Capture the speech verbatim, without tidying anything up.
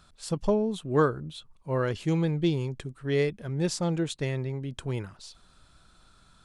Suppose words or a human being to create a misunderstanding between us.